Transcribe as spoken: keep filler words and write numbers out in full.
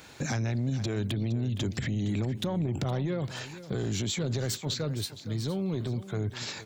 un ami de Dominique depuis longtemps, mais par ailleurs, euh, je suis un des responsables de cette maison et donc euh,